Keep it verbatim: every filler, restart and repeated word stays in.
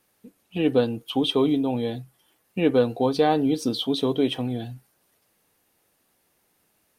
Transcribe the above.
日本足球运动员，日本国家女子足球队成员。